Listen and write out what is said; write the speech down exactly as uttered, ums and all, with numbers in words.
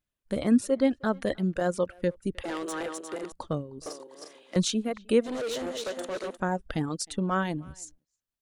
The incident of the embezzled fifty pounds had been closed, and she had given a check for twenty-five pounds to Minos.